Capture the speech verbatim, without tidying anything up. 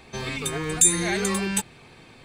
Ito din.